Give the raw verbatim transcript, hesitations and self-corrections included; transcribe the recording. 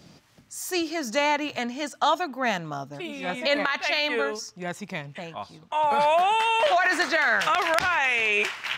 see his daddy and his other grandmother yes, in my Thank chambers? You. Yes, he can. Thank awesome. you. Oh! Court is adjourned. All right.